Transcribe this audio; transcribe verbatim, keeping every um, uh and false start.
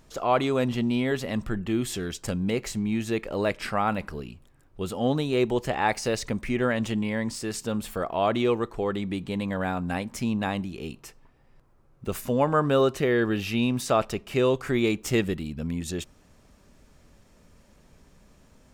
audio engineers and producers to mix music electronically, was only able to access computer engineering systems for audio recording beginning around nineteen ninety-eight. The former military regime sought to kill creativity, the musician.